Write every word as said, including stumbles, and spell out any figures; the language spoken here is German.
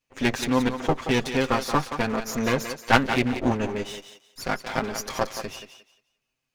Netflix nur mit proprietärer Software nutzen lässt, dann eben ohne mich, sagt Hannes trotzig.